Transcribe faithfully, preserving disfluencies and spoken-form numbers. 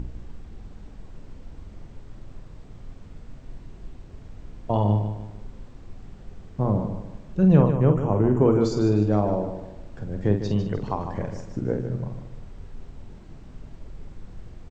哦，嗯，那你有你有考虑过，就是要可能可以进一个 podcast 之类的吗？